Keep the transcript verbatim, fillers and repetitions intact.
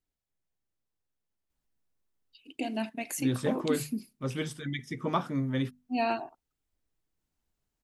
Ich würde gerne nach Ja, sehr Mexiko. cool. Was würdest du in Mexiko machen, wenn ich... Ja,